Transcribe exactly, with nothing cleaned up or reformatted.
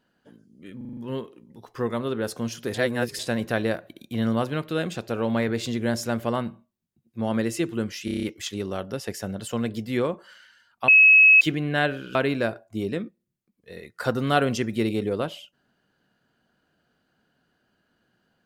Bunu bu programda da biraz konuştuk da gerçekten İtalya inanılmaz bir noktadaymış. Hatta Roma'ya beşinci Grand Slam falan muamelesi yapılıyormuş yetmişli yıllarda, seksenlerde. Sonra gidiyor. Ama iki binler arayla diyelim. Kadınlar önce bir geri geliyorlar.